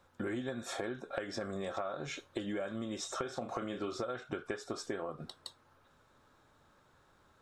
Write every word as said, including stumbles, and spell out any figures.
Le Ihlenfeld a examiné Raj et lui a administré son premier dosage de testostérone.